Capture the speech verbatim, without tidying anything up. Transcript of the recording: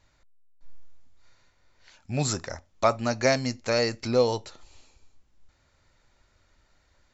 музыка под ногами тает лед